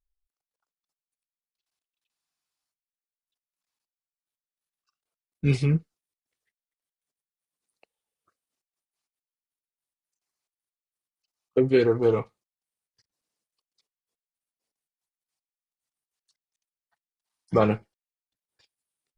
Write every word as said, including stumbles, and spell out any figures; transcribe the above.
Mhm. È vero, è vero. Bene.